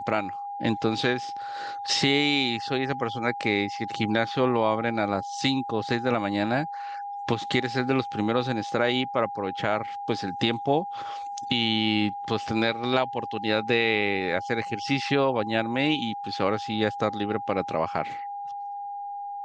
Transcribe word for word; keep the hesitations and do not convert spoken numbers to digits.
temprano. Entonces, sí, soy esa persona que si el gimnasio lo abren a las cinco o seis de la mañana, pues quiere ser de los primeros en estar ahí para aprovechar pues el tiempo y pues tener la oportunidad de hacer ejercicio, bañarme y pues ahora sí ya estar libre para trabajar.